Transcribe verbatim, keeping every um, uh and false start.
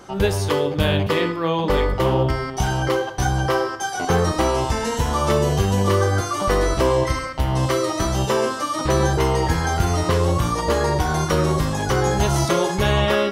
This old man came rolling home.